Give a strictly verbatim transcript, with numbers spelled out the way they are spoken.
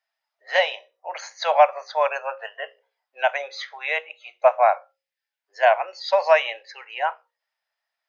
Dayen ur tettuɣal tettwaliḍ adellel neɣ imsefuyal i k-yeṭṭafaren. Zaɣen ssaẓayen tulya